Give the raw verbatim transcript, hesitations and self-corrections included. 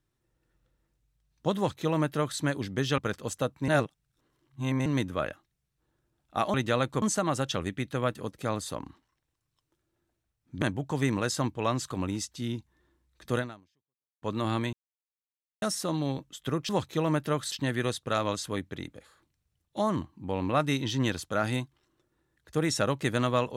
Po dvoch kilometroch sme už bežali pred ostatným my dvaja. A on ďaleko, on sa ma začal vypytovať, odkiaľ som. Bíme bukovým lesom po lanskom lístí, ktoré nám pod nohami. Ja som mu z dvoch kilometroch sčne vyrozprával svoj príbeh. On bol mladý inžinier z Prahy, ktorý sa roky venoval